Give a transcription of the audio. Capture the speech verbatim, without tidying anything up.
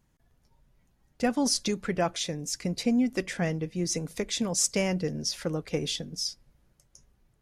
Devil's Due Productions continued the trend of using fictional stand-ins for locations.